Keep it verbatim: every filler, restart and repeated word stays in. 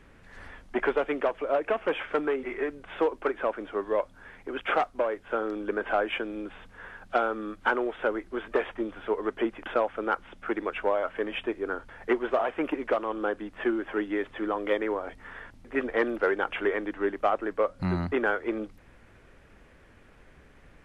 Because I think Godflesh, uh, Godflesh for me, it, it sort of put itself into a rut. It was trapped by its own limitations, um, and also it was destined to sort of repeat itself, and that's pretty much why I finished it, you know. It was that I think it had gone on maybe two or three years too long anyway. It didn't end very naturally, it ended really badly, but, mm. you know, in